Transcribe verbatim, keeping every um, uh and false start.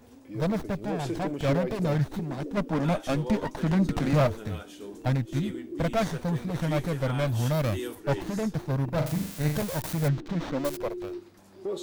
वनस्पतींच्या कॅरोटेनॉइड्सची महत्त्वपूर्ण अँटीऑक्सिडंट क्रिया असते आणि ती प्रकाश संश्लेषणाच्या दरम्यान होणाऱ्या ऑक्सिडंट स्वरूपातील एकल ऑक्सिडंटचे शमन करते.